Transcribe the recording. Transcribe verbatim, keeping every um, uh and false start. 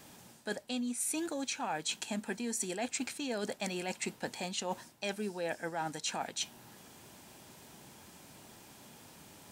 But any single charge can produce the electric field and electric potential everywhere around the charge.